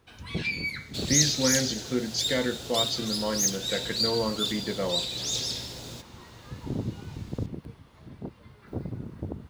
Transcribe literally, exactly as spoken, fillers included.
These lands included scattered plots in the monument that could no longer be developed.